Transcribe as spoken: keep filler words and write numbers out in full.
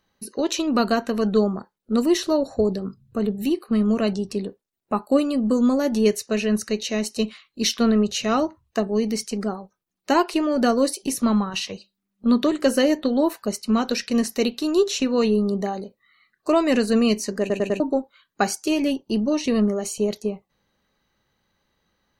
из очень богатого дома, но вышла уходом, по любви к моему родителю. Покойник был молодец по женской части, и что намечал, того и достигал. Так ему удалось и с мамашей. Но только за эту ловкость матушкины старики ничего ей не дали, кроме, разумеется, гардеробу, постелей и божьего милосердия.